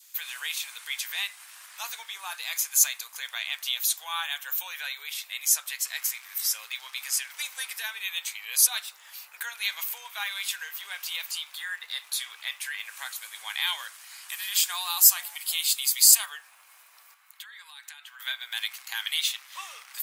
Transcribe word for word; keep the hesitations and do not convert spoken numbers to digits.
For the duration of the breach event, nothing will be allowed to exit the site until cleared by M T F squad. After a full evaluation, any subjects exiting the facility will be considered lethally contaminated and treated as such. We currently have a full evaluation review M T F team geared to enter in approximately one hour. In addition, all outside communication needs to be severed during a lockdown to prevent memetic contamination.